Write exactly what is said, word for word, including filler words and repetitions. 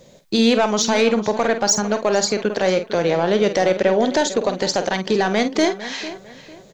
y vamos a ir un poco repasando cuál ha sido tu trayectoria, ¿vale? Yo te haré preguntas, tú contesta tranquilamente